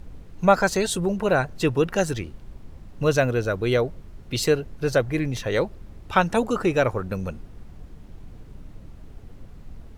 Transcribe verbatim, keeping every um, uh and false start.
माखासे सुबुंफोरा जोबोद गाज्रि। मोजां रोजाबैयाव बिसोर रोजाबगिरिनि सायाव फानथाव गोखै गारहरदोंमोन।